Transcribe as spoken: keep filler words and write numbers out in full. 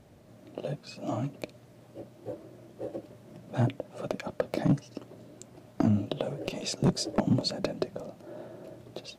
looks like that for the uppercase, and lowercase looks almost identical, just